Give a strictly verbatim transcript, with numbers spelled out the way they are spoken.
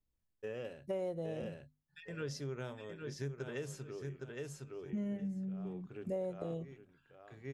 네, 네네. 네. 스페인어식으로 하면 스페인어식으로 하면 스페인어로 S로 뭐 그러니까 그러니까 그러니까